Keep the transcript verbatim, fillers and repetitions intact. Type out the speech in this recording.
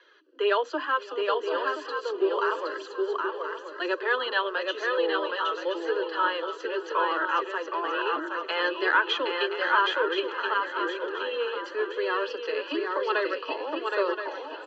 They also have some. They also have some school hours. School hours. Like apparently in elementary school, most of the time students are outside playing, and they're actually in their actual class is only two or three hours a day, from what I recall. From what I recall.